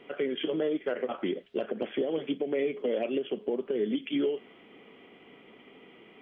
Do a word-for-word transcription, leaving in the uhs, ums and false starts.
atención médica rápida, la capacidad de un equipo médico de darle soporte de líquidos